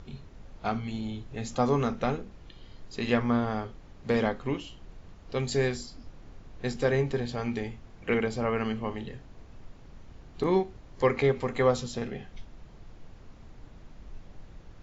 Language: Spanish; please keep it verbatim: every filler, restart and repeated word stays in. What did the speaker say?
a mi estado natal, se llama Veracruz. Entonces estaría interesante regresar a ver a mi familia. ¿Tú por qué, por qué vas a Serbia?